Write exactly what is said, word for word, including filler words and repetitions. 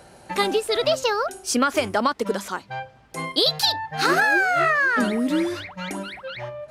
感じするでしょ。しません、黙ってください。息はあ、ぬる